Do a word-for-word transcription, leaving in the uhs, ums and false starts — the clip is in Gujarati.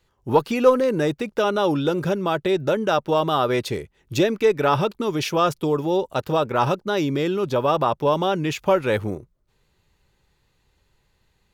વકીલોને નૈતિકતાના ઉલ્લંઘન માટે દંડ આપવામાં આવે છે, જેમ કે ગ્રાહકનો વિશ્વાસ તોડવો અથવા ગ્રાહકના ઇમેઇલનો જવાબ આપવામાં નિષ્ફળ રહેવું.